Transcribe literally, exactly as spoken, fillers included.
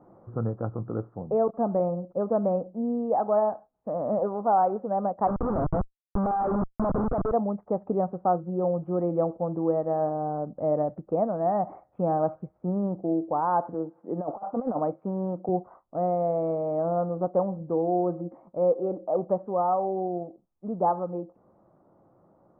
Selecionei cartão telefônico. Eu também, eu também. E agora, eu vou falar isso, né, mas caindo não, né? Mas uma brincadeira muito que as crianças faziam de orelhão quando era, era pequeno, né? Tinha, acho que cinco, quatro, não, quatro também não, mas cinco é, anos, até uns doze. É, ele, o pessoal ligava meio que